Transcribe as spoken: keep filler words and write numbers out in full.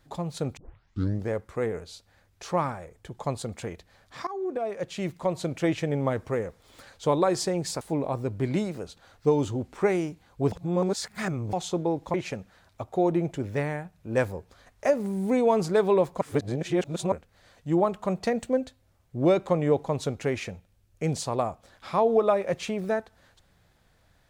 concentrate their prayers. Try to concentrate. How would I achieve concentration in my prayer? So Allah is saying, "Saful are the believers, those who pray with most possible concentration according to their level." Everyone's level of concentration is not. You want contentment? Work on your concentration in salah. How will I achieve that?